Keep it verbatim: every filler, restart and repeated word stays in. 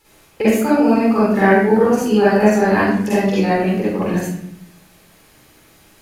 Es común encontrar burros y vacas vagando tranquilamente por las